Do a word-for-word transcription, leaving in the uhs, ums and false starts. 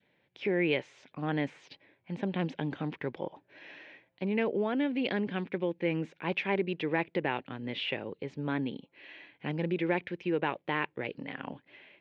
curious, honest, and sometimes uncomfortable. And you know, one of the uncomfortable things I try to be direct about on this show is money. And I'm going to be direct with you about that right now.